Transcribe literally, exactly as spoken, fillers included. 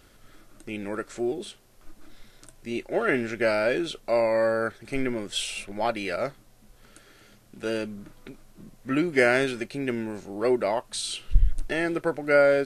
the Nordic Fools. The orange guys are the Kingdom of Swadia. The blue guys are the Kingdom of Rhodoks. And the purple guys